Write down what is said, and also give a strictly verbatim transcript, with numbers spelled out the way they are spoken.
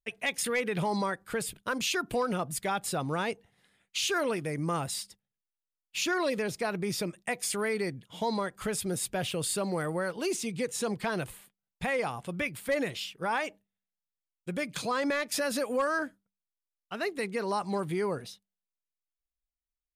Like X-rated Hallmark Christmas. I'm sure Pornhub's got some, right? Surely they must. Surely there's got to be some X-rated Hallmark Christmas special somewhere where at least you get some kind of payoff, a big finish, right? The big climax, as it were. I think they'd get a lot more viewers.